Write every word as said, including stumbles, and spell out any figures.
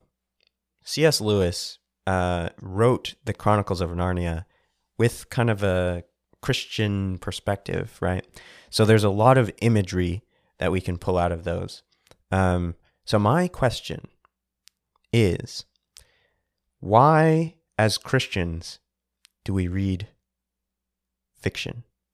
C S Lewis uh, wrote the Chronicles of Narnia with kind of a Christian perspective, right? So there's a lot of imagery that we can pull out of those. Um, so my question is, why, as Christians, do we read fiction?